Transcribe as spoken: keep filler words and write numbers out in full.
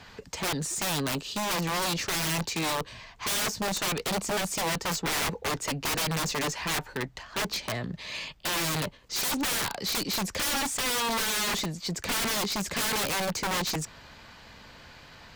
tense scene. Like, he was really trying to have some sort of intimacy with his wife, or to get in this, or just have her touch him. And she's not, she, she's kind of saying no, she's, she's kind of, she's kind of into it, she's